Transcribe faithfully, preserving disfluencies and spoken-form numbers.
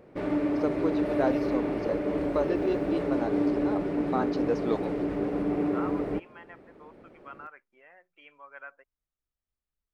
सबको जिम्मेदारी सौंप दी जाए। तो पहले तो एक टीम बना लीजिए ना, पाँच छः दस लोगों की। हाँ वो टीम मैंने अपने दोस्तों की बना रखी है, टीम वगैरह